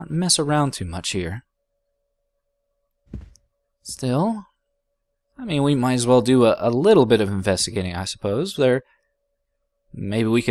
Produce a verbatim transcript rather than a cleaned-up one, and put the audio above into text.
not mess around too much here. Still, I mean, we might as well do a, a little bit of investigating, I suppose. There, maybe we can